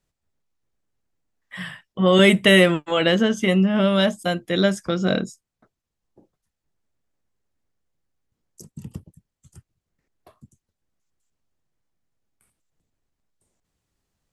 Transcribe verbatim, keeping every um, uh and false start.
Uy, te demoras haciendo bastante las cosas.